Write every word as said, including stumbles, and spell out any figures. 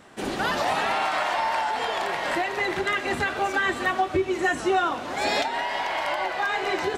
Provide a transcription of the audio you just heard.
C'est maintenant que ça commence la mobilisation. On va aller